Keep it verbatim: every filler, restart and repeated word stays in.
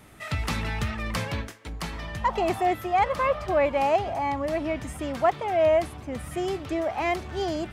Okay, so it's the end of our tour day, and we were here to see what there is to see, do, and eat